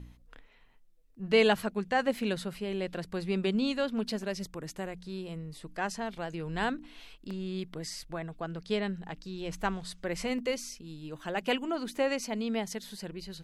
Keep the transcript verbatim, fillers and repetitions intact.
de la Facultad de Filosofía y Letras. Pues bienvenidos, muchas gracias por estar aquí en su casa, Radio UNAM, y pues bueno, cuando quieran, aquí estamos presentes y ojalá que alguno de ustedes se anime a hacer su servicio social.